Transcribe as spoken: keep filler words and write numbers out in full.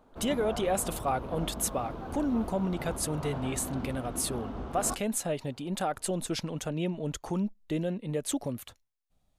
Dir gehört die erste Frage, und zwar Kundenkommunikation der nächsten Generation. Was kennzeichnet die Interaktion zwischen Unternehmen und Kundinnen in der Zukunft?